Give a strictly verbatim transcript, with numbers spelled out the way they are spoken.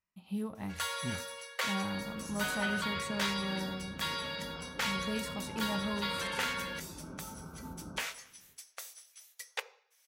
heel echt. Ja. Uh, wat zij dus ook zo uh, bezig was in haar hoofd.